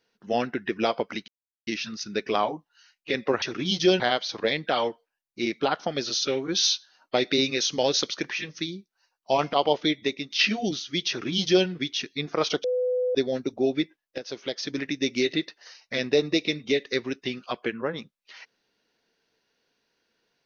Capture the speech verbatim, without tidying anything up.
want to develop applications in the cloud can perhaps region perhaps rent out a platform as a service by paying a small subscription fee. On top of it, they can choose which region, which infrastructure they want to go with. That's a flexibility, they get it, and then they can get everything up and running.